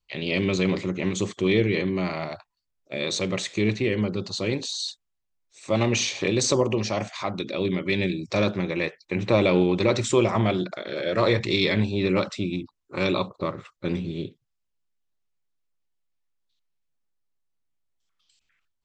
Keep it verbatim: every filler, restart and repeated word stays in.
يعني يا اما زي ما قلت لك، يا اما سوفت وير، يا اما سايبر سكيورتي، يا اما داتا ساينس. فانا مش لسه برضو مش عارف احدد قوي ما بين الثلاث مجالات. انت لو دلوقتي في سوق العمل، آه، رايك ايه؟ انهي دلوقتي غال اكتر؟ انهي؟